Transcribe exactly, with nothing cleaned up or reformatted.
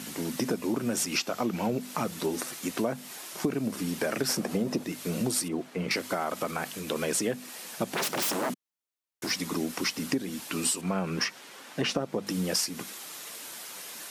do ditador nazista alemão Adolf Hitler, foi removida recentemente de um museu em Jakarta, na Indonésia, após de grupos de direitos humanos. A estátua tinha sido